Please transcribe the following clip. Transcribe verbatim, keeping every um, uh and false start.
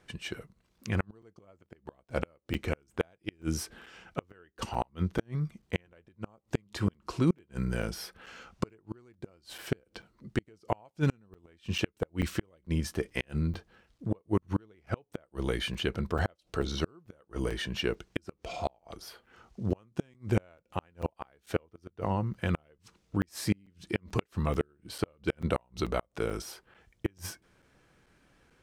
relationship. And I'm really glad that they brought that up, because that is a very common thing, and I did not think to include it in this, but it really does fit, because often in a relationship that we feel like needs to end, what would really help that relationship and perhaps preserve that relationship is a pause. One thing that I know I felt as a Dom, and I've received input from other subs and Doms about this, is